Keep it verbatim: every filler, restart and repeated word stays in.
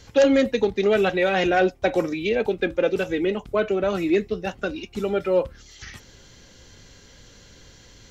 Actualmente continúan las nevadas en la alta cordillera con temperaturas de menos cuatro grados y vientos de hasta diez kilómetros